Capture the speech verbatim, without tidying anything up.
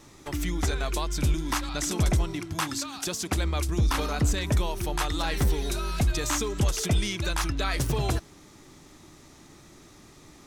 Confused and about to lose, that's so I can't the booze just to clear my bruise. But I thank God for my life, oh. Just so much to live than to die for.